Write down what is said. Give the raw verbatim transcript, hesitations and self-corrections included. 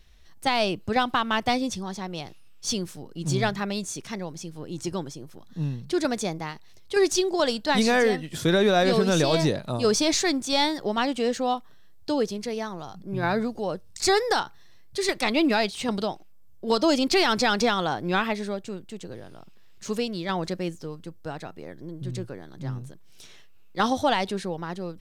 在不让爸妈担心情况下面幸福，以及让他们一起看着我们幸福、嗯、以及跟我们幸福，嗯，就这么简单。就是经过了一段时间，应该是随着越来越深的了解，有些、嗯、有些瞬间我妈就觉得说都已经这样了，女儿如果真的就是感觉女儿也劝不动，我都已经这样这样这样了，女儿还是说就就这个人了，除非你让我这辈子都就不要找别人，那就这个人了、嗯、这样子。然后后来就是我妈就